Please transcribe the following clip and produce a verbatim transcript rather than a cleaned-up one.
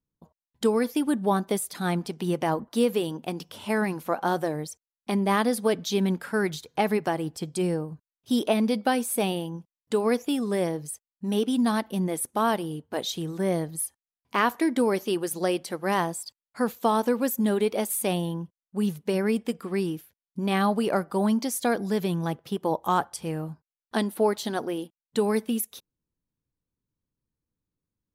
Dorothy would want this time to be about giving and caring for others, and that is what Jim encouraged everybody to do. He ended by saying, "Dorothy lives, maybe not in this body, but she lives." After Dorothy was laid to rest, her father was noted as saying, "We've buried the grief. Now we are going to start living like people ought to." Unfortunately, Dorothy's